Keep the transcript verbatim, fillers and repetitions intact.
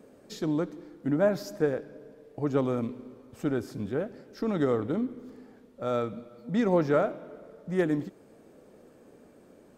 beş yıllık üniversite hocalığım süresince şunu gördüm. Bir hoca diyelim ki